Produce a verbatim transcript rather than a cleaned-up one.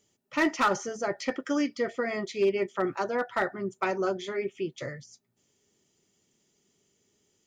Penthouses are typically differentiated from other apartments by luxury features.